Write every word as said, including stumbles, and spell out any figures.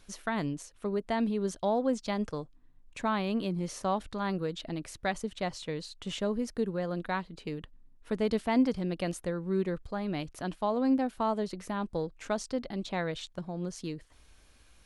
his friends, for with them he was always gentle, trying in his soft language and expressive gestures to show his goodwill and gratitude, for they defended him against their ruder playmates and, following their father's example, trusted and cherished the homeless youth.